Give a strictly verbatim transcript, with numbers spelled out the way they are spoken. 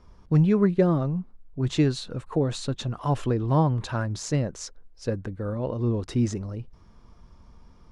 "When you were young, which is, of course, such an awfully long time since," said the girl, a little teasingly.